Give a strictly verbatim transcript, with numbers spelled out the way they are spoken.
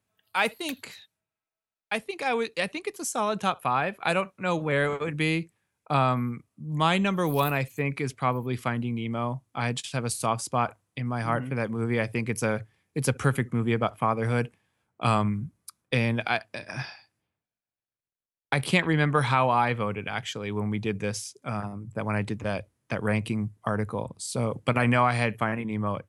I think I think I would I think it's a solid top five. I don't know where it would be. Um, my number one, I think, is probably Finding Nemo. I just have a soft spot in my heart for Mhm. that movie. I think it's a it's a perfect movie about fatherhood. Um, and I I can't remember how I voted actually when we did this, um, that when I did that that ranking article. So but I know I had Finding Nemo at